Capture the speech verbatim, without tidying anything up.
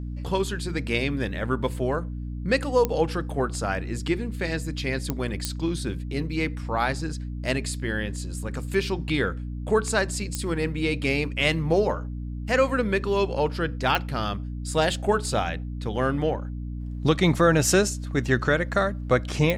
Closer to the game than ever before, Michelob Ultra Courtside is giving fans the chance to win exclusive N B A prizes and experiences like official gear, courtside seats to an N B A game, and more. Head over to michelob ultra dot com slash courtside to learn more. Looking for an assist with your credit card but can't